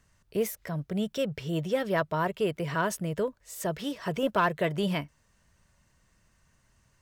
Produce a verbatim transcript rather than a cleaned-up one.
इस कंपनी के भेदिया व्यापार के इतिहास ने तो सभी हदें पार कर दी हैं।